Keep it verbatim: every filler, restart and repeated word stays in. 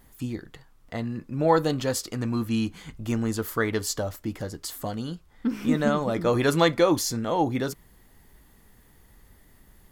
feared. And more than just in the movie, Gimli's afraid of stuff because it's funny. You know, like, oh, he doesn't like ghosts, and oh, he doesn't.